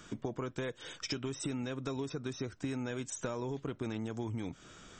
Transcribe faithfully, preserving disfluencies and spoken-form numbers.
попри те, що досі не вдалося досягти навіть сталого припинення вогню.